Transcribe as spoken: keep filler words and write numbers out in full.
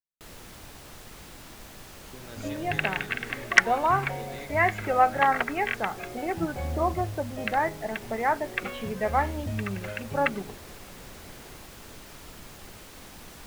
Диета дала пять килограмм веса, следует строго соблюдать распорядок и чередование дней и продуктов.